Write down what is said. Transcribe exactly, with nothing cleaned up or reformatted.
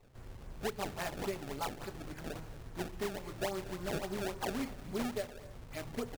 This don't have to take the life typically because this thing that we're going through now, we, want, we, we that have put